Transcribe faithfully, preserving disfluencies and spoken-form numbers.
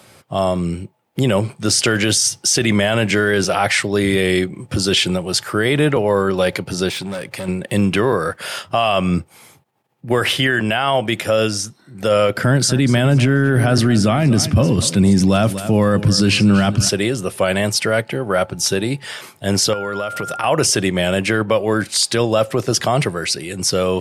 um, you know, the Sturgis city manager is actually a position that was created or like a position that can endure. Um, we're here now because the current city manager has resigned his post and he's left for a position in Rapid City as the finance director of Rapid City. And so we're left without a city manager, but we're still left with this controversy. And so